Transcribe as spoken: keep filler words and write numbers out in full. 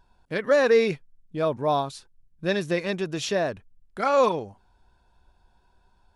"Get ready!" yelled Ross. Then as they entered the shed, "Go!"